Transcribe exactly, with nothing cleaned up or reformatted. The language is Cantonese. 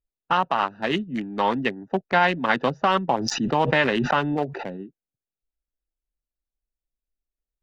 阿爸喺元朗盈福街買咗三磅士多啤梨返屋企